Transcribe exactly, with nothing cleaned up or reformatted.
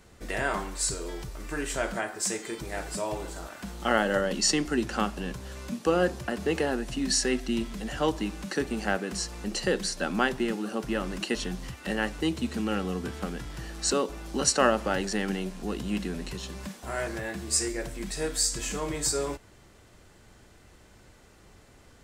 down, so I'm pretty sure I practice safe cooking habits all the time. Alright, alright, you seem pretty confident, but I think I have a few safety and healthy cooking habits and tips that might be able to help you out in the kitchen, and I think you can learn a little bit from it. So let's start off by examining what you do in the kitchen. Alright man, you say you got a few tips to show me, so